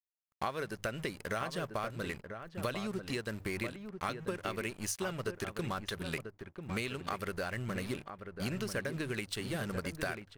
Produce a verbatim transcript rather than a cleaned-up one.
அவரது தந்தை ராஜா பார்மலின் வலியுறுத்தியதன் பேரில் அக்பர் அவரை இஸ்லாம் மதத்திற்கு மாற்றவில்லை. மேலும் அவரது அரண்மனையில் இந்து சடங்குகளை செய்ய அனுமதித்தார்.